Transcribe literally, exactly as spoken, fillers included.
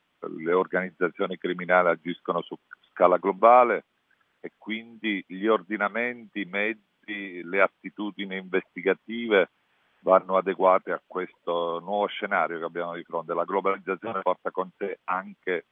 le organizzazioni criminali agiscono su scala globale e quindi gli ordinamenti, i mezzi, le attitudini investigative vanno adeguate a questo nuovo scenario che abbiamo di fronte. La globalizzazione porta con sé anche